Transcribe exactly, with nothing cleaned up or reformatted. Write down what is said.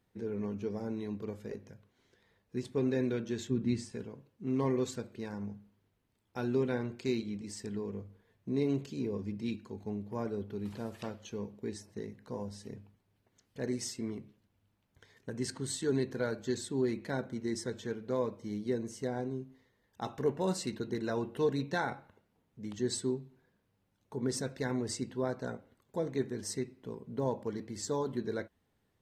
Erano Giovanni un profeta. Rispondendo a Gesù dissero: non lo sappiamo. Allora anch'egli disse loro: neanch'io vi dico con quale autorità faccio queste cose. Carissimi, la discussione tra Gesù e i capi dei sacerdoti e gli anziani a proposito dell'autorità di Gesù, come sappiamo, è situata qualche versetto dopo l'episodio della